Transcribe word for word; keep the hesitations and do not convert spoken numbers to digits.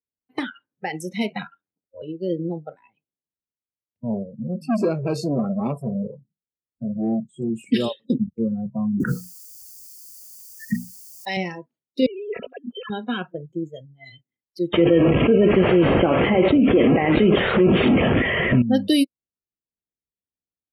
大，板子太大，我一个人弄不来。哦，那听起来还是蛮麻烦的，感觉是需要很多人来帮你。哎呀，对于加拿大本地人呢，就觉得这个就是小菜最简单、最初级的。嗯、那对于